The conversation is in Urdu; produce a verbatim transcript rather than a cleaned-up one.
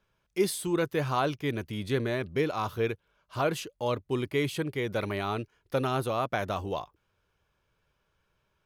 اس صورتحال کے نتیجے میں بالآخر ہرش اور پُلکیشن کے درمیان تنازعہ پیدا ہوا۔